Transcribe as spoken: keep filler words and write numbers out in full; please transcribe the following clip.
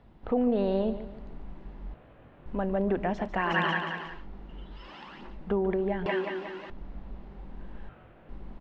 พรุ่งนี้มันวันหยุดราชการดูหรือยัง